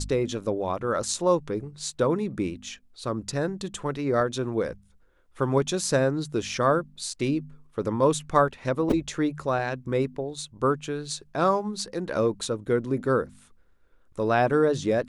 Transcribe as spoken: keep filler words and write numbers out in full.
stage of the water a sloping, stony beach some ten to twenty yards in width, from which ascends the sharp, steep, for the most part heavily tree-clad maples, birches, elms, and oaks of goodly girth, the latter as yet